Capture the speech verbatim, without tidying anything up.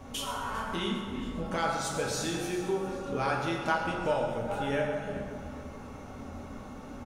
E um caso específico lá de Itapipoca, que é